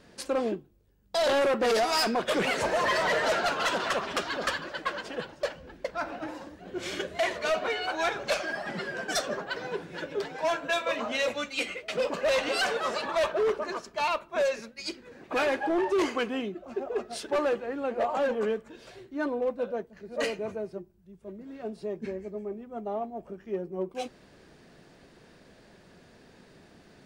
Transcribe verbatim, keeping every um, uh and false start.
Strong. Para ba ya amak? Kami pun. Onda menyebut itu dari sebab keskapas ni. Kaya kunci bedi. Boleh dah ilaga ayat. Yang lotte dat gezegd dat dat die familie insect. Ik heb nog maar niet mijn naam opgegeven. Nou kom.